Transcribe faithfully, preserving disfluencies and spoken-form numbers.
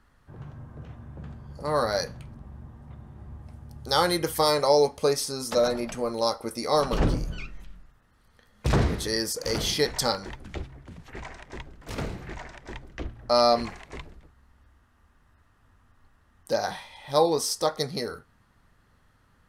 Alright. Now I need to find all the places that I need to unlock with the armor key. Which is a shit ton. Um... The hell is stuck in here?